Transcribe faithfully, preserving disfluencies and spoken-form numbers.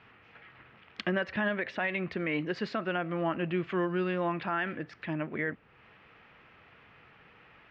And that's kind of exciting to me. This is something I've been wanting to do for a really long time. It's kind of weird.